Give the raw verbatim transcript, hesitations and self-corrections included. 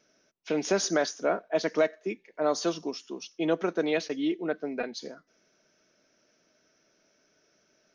Francesc Mestre és eclèctic en els seus gustos i no pretenia seguir una tendència.